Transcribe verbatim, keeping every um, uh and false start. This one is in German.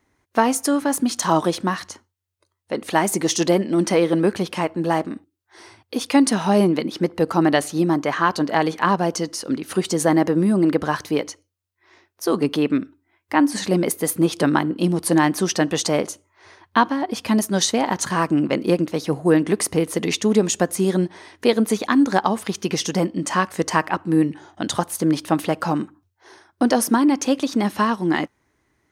Weißt du, was mich traurig macht? Wenn fleißige Studenten unter ihren Möglichkeiten bleiben. Ich könnte heulen, wenn ich mitbekomme, dass jemand, der hart und ehrlich arbeitet, um die Früchte seiner Bemühungen gebracht wird. Zugegeben, ganz so schlimm ist es nicht um meinen emotionalen Zustand bestellt. Aber ich kann es nur schwer ertragen, wenn irgendwelche hohlen Glückspilze durch Studium spazieren, während sich andere aufrichtige Studenten Tag für Tag abmühen und trotzdem nicht vom Fleck kommen. Und aus meiner täglichen Erfahrung als